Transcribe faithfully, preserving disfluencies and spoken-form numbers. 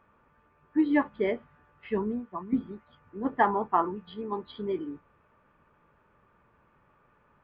Plusieurs pièces furent mises en musique, notamment par Luigi Mancinelli.